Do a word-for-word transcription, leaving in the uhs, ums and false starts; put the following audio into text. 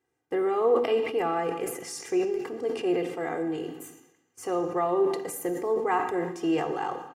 The Row A P I is extremely complicated for our needs, so wrote a simple wrapper D L L.